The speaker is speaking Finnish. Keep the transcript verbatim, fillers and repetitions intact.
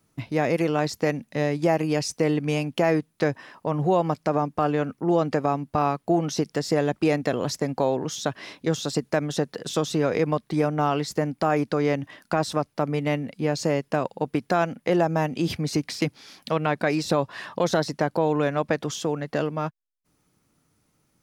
ja erilaisten järjestelmien käyttö on huomattavan paljon luontevampaa kuin sitten siellä pienten lasten koulussa, jossa sitten tämmöiset sosioemotionaalisten taitojen kasvattaminen ja se, että opitaan elämään ihmisiksi, on aika iso osa sitä koulujen opetussuunnitelmaa.